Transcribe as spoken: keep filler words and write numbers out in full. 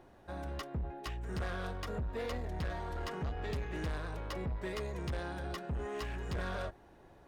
nakupenda, baby nakupenda.